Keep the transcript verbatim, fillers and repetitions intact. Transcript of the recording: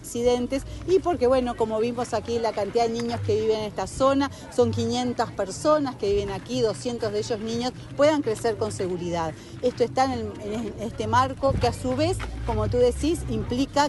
accidentes y porque, bueno, como vimos aquí, la cantidad de niños que viven en esta zona, son quinientas personas que viven aquí, doscientos de ellos niños, puedan crecer con seguridad. Esto está en, el, en este marco que a su vez, como tú decís, implica